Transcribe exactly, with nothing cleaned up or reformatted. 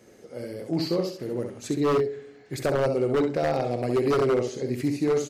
eh, usos, pero bueno, sigue estamos dándole vuelta a la mayoría de los edificios